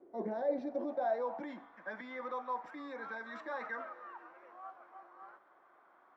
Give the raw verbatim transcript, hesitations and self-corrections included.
Ook hij zit er goed bij op drie. En wie hebben we dan op vier? Dus even eens kijken.